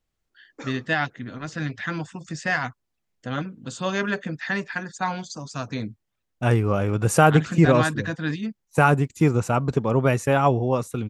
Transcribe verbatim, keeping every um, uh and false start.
بتاعك يبقى مثلا الامتحان المفروض في ساعة، تمام، بس هو جايب لك امتحان يتحل في ساعة ونص أو ساعتين. ايوه ايوه، ده ساعة دي عارف أنت كتير أنواع اصلا. الدكاترة دي؟ ساعة دي كتير، ده ساعات بتبقى ربع ساعة وهو اصلا